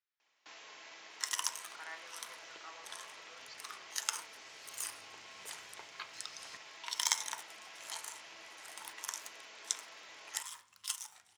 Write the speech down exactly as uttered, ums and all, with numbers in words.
Королева мир заколотных художеств.